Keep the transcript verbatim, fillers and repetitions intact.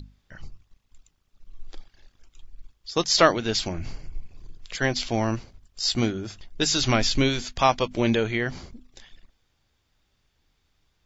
So let's start with this one. Transform, smooth. This is my smooth pop-up window here.